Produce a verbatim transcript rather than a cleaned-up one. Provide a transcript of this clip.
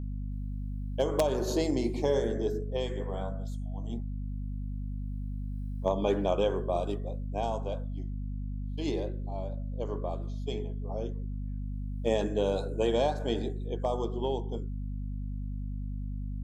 Everybody has seen me carry this egg around this morning. Well, maybe not everybody, but now that you see it, I, everybody's seen it, right? And uh, they've asked me if I was a little confused